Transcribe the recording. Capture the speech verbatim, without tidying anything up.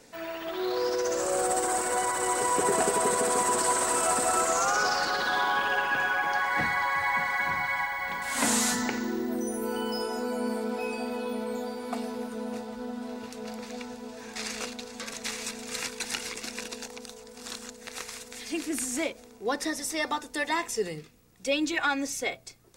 I think this is it. What does it say about the third accident? Danger on the set.